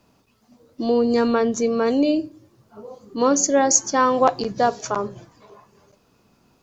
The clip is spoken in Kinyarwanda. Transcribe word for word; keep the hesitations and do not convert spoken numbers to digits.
mu nyama nzima ni monstrous cyangwa idapfa